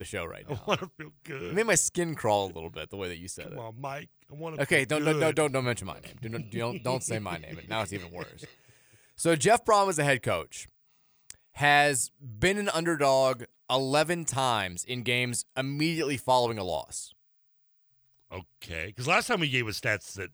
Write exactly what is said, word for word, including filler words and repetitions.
the show right now. I want to feel good. It made my skin crawl a little bit the way that you said Come it. Come on, Mike. I want to. Okay, feel don't, good. don't don't don't mention my name. Do not, don't don't say my name. Now it's even worse. So Jeff Brohm as a head coach has been an underdog eleven times in games immediately following a loss. Okay, because last time we gave us stats that